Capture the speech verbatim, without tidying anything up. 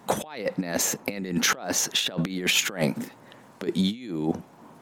Quietness and in trust shall be your strength, but you